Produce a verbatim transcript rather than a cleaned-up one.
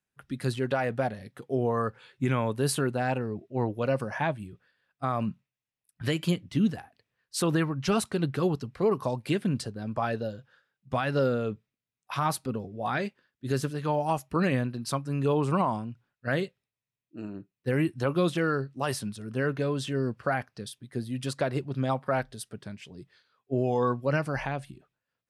because you're diabetic, or, you know, this or that, or or whatever have you. Um, they can't do that. So they were just going to go with the protocol given to them by the by the hospital. Why? Because if they go off brand and something goes wrong, right? Mm. There, there goes your license, or there goes your practice because you just got hit with malpractice potentially, or whatever have you.